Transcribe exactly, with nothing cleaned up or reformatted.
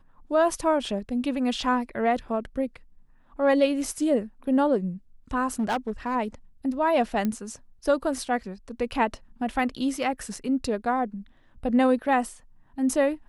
Worse torture than giving a shark a red-hot brick, or a lady's steel crinoline fastened up with hide, and wire fences so constructed that the cat might find easy access into a garden, but no egress, and so